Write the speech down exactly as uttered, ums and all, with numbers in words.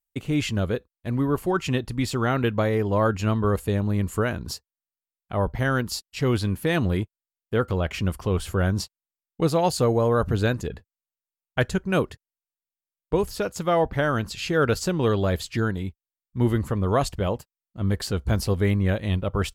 vacation of it, and we were fortunate to be surrounded by a large number of family and friends. Our parents' chosen family, their collection of close friends, was also well represented. I took note. Both sets of our parents shared a similar life's journey, moving from the Rust Belt, a mix of Pennsylvania and upper